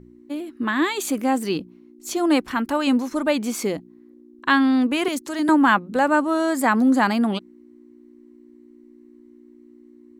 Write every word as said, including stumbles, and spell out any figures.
मा एसे गाज्रि, सेवनाय फानथाव एम्बुफोर बायदिसो! आं बे रेस्टुरेन्टाव माब्लाबाबो जामुं जानाय नंला।